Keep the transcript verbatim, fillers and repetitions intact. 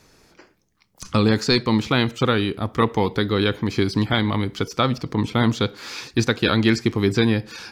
Ale jak sobie pomyślałem wczoraj a propos tego, jak my się z Michałem mamy przedstawić, to pomyślałem, że jest takie angielskie powiedzenie